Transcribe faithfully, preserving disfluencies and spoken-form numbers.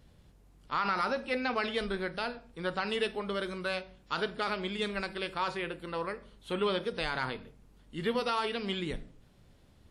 ஆனால் அதற்கு என்ன வழி என்று கேட்டால் இந்த தண்ணீரை கொண்டு வருகின்ற அதற்காக மில்லியன் கணக்கிலே காசை எடுக்கின்றவர்கள் சொல்லுவதற்கு தயாராக இல்லை. இருபதாயிரம் மில்லியன்